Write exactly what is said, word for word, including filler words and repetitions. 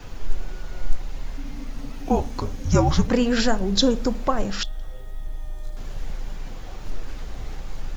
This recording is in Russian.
Окко, я уже приезжал, Джой тупая.